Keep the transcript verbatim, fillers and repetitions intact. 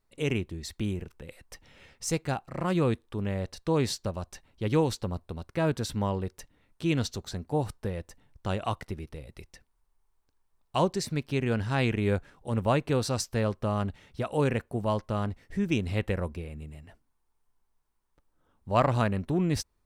erityispiirteet sekä rajoittuneet, toistavat ja joustamattomat käytösmallit, kiinnostuksen kohteet tai aktiviteetit. Autismikirjon häiriö on vaikeusasteeltaan ja oirekuvaltaan hyvin heterogeeninen. Varhainen tunnistaminen